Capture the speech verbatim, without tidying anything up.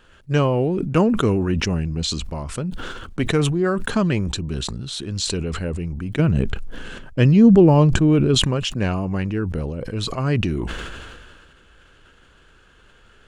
"No, don't go," rejoined Missus Boffin, "because we are coming to business instead of having begun it, and you belong to it as much now, my dear Bella, as I do."